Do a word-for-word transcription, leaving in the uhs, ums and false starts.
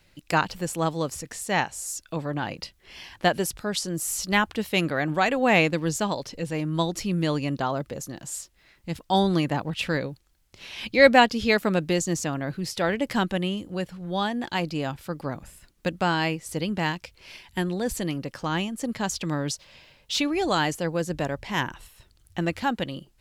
got to this level of success overnight, that this person snapped a finger and right away the result is a multi-million dollar business. If only that were true. You're about to hear from a business owner who started a company with one idea for growth. But by sitting back and listening to clients and customers, she realized there was a better path, and the company